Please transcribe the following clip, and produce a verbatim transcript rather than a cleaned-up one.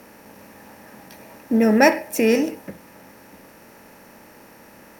نمثل